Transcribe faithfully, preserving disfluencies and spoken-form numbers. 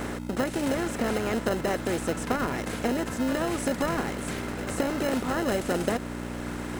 Breaking news coming in from Bet three sixty-five, and it's no surprise. Same game parlay from Bet